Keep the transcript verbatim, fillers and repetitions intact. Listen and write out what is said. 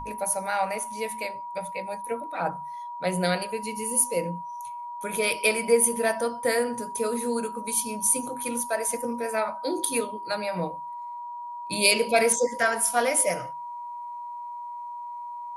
ele passou mal, nesse dia eu fiquei, eu fiquei muito preocupada, mas não a nível de desespero. Porque ele desidratou tanto que eu juro que o bichinho de cinco quilos parecia que não pesava um quilo na minha mão. E ele parecia que estava desfalecendo.